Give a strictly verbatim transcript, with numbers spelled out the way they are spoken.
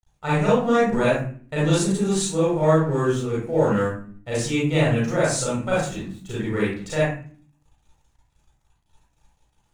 I held my breath and listened to the slow, hard words of the coroner as he again addressed some questions to the great detective.